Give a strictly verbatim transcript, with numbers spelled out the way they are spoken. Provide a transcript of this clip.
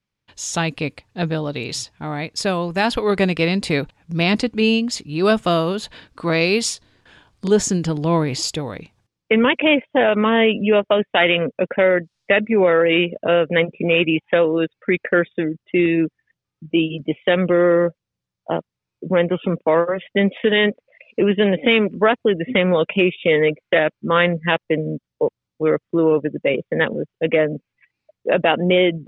psychic abilities. All right. So that's what we're going to get into. Mantid beings, U F Os, Grace. Listen to Lori's story. In my case, uh, my U F O sighting occurred February of nineteen eighty. So it was precursor to the December uh, Rendlesham Forest incident. It was in the same, roughly the same location, except mine happened where it flew over the base. And that was, again, about mid